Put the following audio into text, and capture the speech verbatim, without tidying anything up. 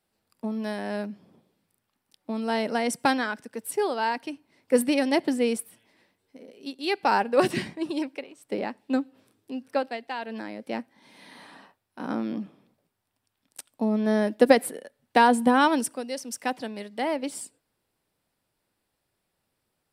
Un, un lai, lai es panāktu, ka cilvēki, kas Dievu nepazīst, iepārdot viņiem Kristu, jā. Nu, kaut vai tā runājot, jā. Um, un tāpēc tās dāvanas, ko Dievs mums katram ir devis,